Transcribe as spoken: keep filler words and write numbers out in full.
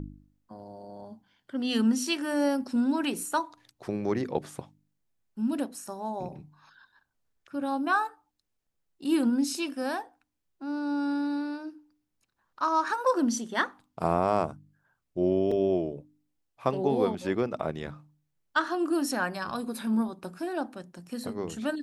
어, 그럼 이 음식은 국물이 있어? 국물이 없어. 국물이 없어. 음. 그러면 이 음식은, 음, 아, 한국 음식이야? 아, 오, 한국 오. 음식은 아니야. 아, 한국 음식 아니야. 아, 이거 잘 물어봤다. 큰일 날 뻔했다. 계속 한국 음식. 주변에서